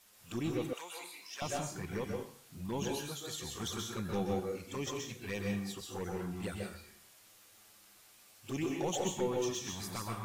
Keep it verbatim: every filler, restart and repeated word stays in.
Дори в този ужасен период множество ще се обръщат към Бога и Той ще ги приеме с отворени обятия. Дори още повече ще остават